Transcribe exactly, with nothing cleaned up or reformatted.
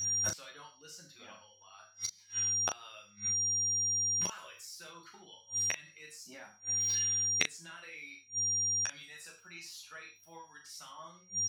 so I don't listen to yeah. it a whole lot. Um, wow, it's so cool, and it's yeah, it's not a. I mean, it's a pretty straightforward song,